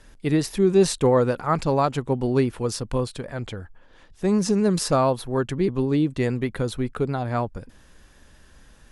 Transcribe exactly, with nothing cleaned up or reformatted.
It is through this door that ontological belief was supposed to enter. Things in themselves were to be believed in because we could not help it.